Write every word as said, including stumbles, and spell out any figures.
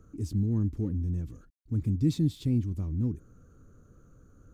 is more important than ever. When conditions change without notice,